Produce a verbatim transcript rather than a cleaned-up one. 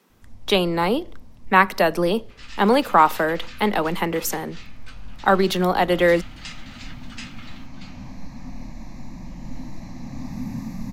Jane Knight, Mac Dudley, Emily Crawford, and Owen Henderson. Our regional editors